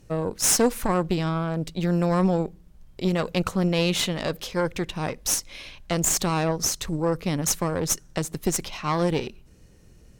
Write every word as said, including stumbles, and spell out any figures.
go so far beyond your normal, you know, inclination of character types and styles to work in as far as, as the physicality